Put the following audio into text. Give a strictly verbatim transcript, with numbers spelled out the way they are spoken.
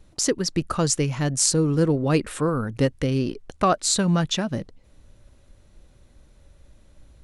It was because they had so little white fur that they thought so much of it.